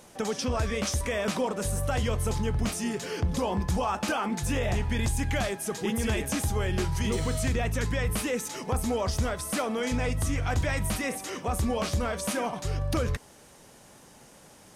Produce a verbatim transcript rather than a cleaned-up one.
Этого человеческая гордость остается вне пути. Дом два там, где не пересекаются пути, и не найти своей любви. Но потерять опять здесь возможно все, но и найти опять здесь возможно все. Только